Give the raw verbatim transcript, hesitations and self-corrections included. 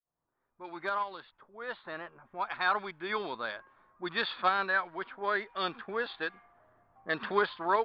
but we got all this twist in it. And what, how do we deal with that? We just find out which way untwist it and twist the rope